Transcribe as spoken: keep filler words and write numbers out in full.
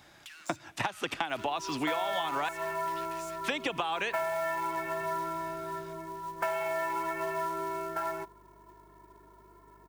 That's the kind of bosses we all want, right? Think about it.